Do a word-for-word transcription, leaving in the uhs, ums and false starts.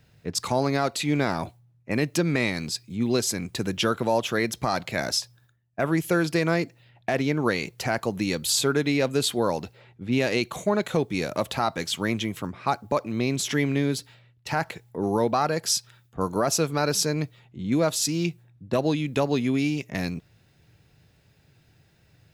It's calling out to you now, and it demands you listen to the Jerk of All Trades podcast. Every Thursday night, Eddie and Ray tackled the absurdity of this world via a cornucopia of topics ranging from hot-button mainstream news, tech, robotics, progressive medicine, U F C, W W E, and